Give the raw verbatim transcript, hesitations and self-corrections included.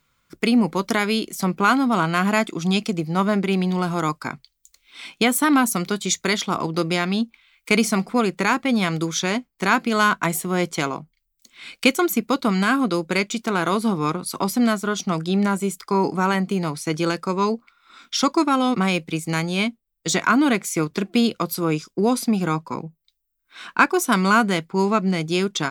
K príjmu potravy som plánovala nahrať už niekedy v novembri minulého roka. Ja sama som totiž prešla obdobiami, kedy som kvôli trápeniam duše trápila aj svoje telo. Keď som si potom náhodou prečítala rozhovor s osemnásťročnou gymnazistkou Valentínou Sedilekovou, šokovalo ma jej priznanie, že anorexiou trpí od svojich ôsmich rokov. Ako sa mladé pôvabné dievča